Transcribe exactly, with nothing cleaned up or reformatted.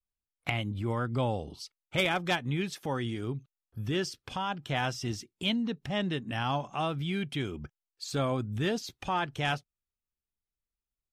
and your goals. Hey, I've got news for you. This podcast is independent now of YouTube. So this podcast